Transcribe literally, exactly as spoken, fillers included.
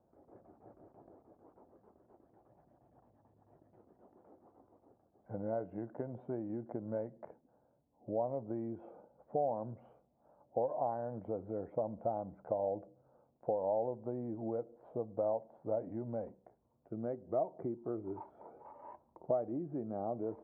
And as you can see, you can make one of these forms, or irons as they're sometimes called, for all of the widths of belts that you make. To make belt keepers is quite easy now. Just